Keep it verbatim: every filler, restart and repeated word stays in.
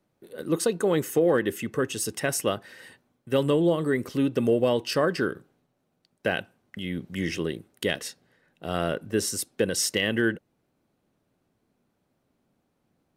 it looks like going forward, if you purchase a Tesla, they'll no longer include the mobile charger that you usually get. Uh, this has been a standard